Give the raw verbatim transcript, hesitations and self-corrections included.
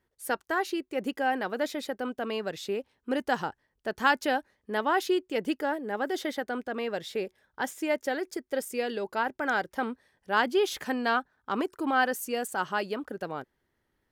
सप्ताशीत्यधिक नवदशशतं तमे वर्षे मृतः तथा च नवाशीत्यधिक नवदशशतं तमे वर्षे अस्य चलच्चित्रस्य लोकार्पणार्थं राजेश खन्ना अमितकुमारस्य साहाय्यं कृतवान्।